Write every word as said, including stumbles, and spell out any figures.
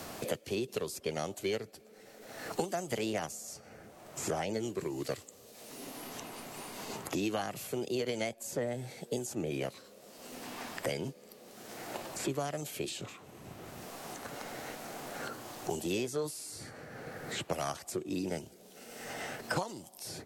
der Petrus genannt wird, und Andreas, seinen Bruder. Die warfen ihre Netze ins Meer, denn sie waren Fischer. Und Jesus sprach zu ihnen: Kommt,